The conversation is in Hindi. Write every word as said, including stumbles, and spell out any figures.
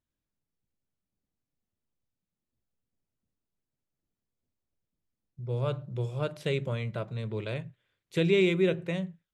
बहुत बहुत सही पॉइंट आपने बोला है। चलिए ये भी रखते हैं।